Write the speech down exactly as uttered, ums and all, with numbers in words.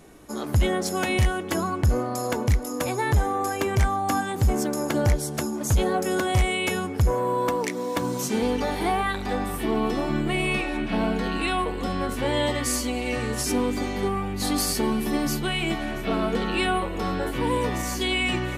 My feelings for you don't go, and I know you know all the things are good, but still have to let you go. Take my hand and follow me, out of you in my fantasy. Something good, just something sweet, follow you in my fantasy.